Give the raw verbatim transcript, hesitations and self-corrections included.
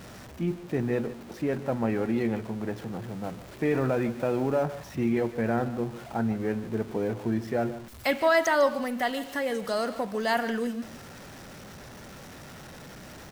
y tener cierta mayoría en el Congreso Nacional. Pero la dictadura sigue operando a nivel del Poder Judicial. El poeta, documentalista y educador popular Luis